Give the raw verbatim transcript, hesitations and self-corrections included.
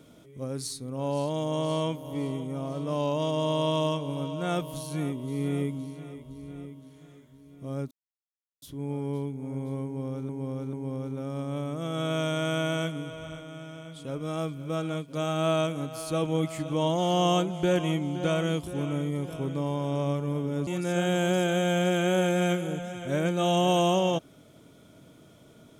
وإسرافي على نفسي وتوب والولاء شب اول قد سبکبال بریم در خونه خدا رو بزنه اله